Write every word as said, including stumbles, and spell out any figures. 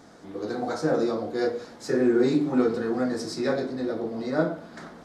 Y lo que tenemos que hacer, digamos, que es ser el vehículo entre una necesidad que tiene la comunidad